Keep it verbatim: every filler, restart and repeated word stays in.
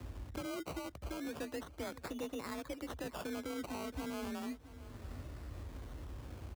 Video text pages of this book to give an adequate description of the entire panorama.